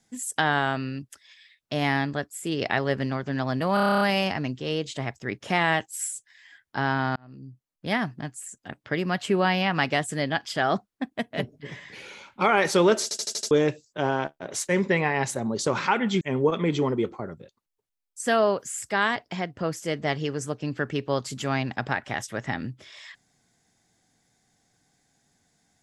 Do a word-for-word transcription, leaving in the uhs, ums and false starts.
Um, and let's see, I live in Northern Illinois. I'm engaged. I have three cats. Um, yeah, that's pretty much who I am, I guess, in a nutshell. All right. So let's start with uh, same thing I asked Emily. So how did you, and what made you want to be a part of it? So Scott had posted that he was looking for people to join a podcast with him.